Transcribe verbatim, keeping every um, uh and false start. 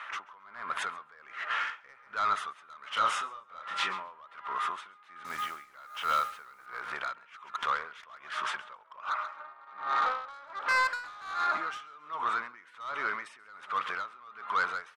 Čukome nema crno-belih. E, danas od sedamnaest časova pratit ćemo vaterpolo susret između igrača Crvene zvezde i Radničkog. To je šlagir susret ovog kola. I još mnogo zanimljivih stvari u emisiji Vreme sporta i razonode koja je zaista